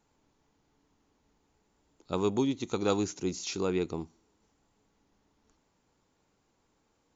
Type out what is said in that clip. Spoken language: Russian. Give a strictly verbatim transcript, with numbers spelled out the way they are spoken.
а вы будете когда выстроить с человеком